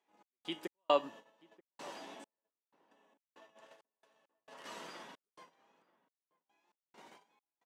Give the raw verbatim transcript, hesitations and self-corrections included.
Keep the club.